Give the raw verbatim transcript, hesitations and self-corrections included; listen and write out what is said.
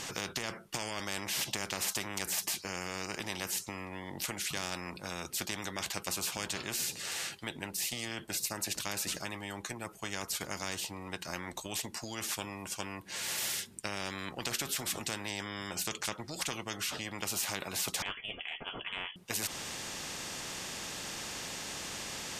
äh, der Powermensch, der das Ding jetzt äh, in den letzten fünf Jahren äh, zu dem gemacht hat, was es heute ist, mit einem Ziel, bis zwanzig dreißig eine Million Kinder pro Jahr zu erreichen, mit einem großen Pool von von ähm, Unterstützungsunternehmen. Es wird gerade ein Buch darüber geschrieben, das ist halt alles total... Es ist